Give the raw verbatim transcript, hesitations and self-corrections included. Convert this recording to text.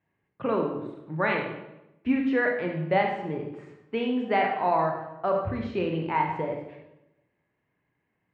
Close. Rent. Future investments. Things that are appreciating assets.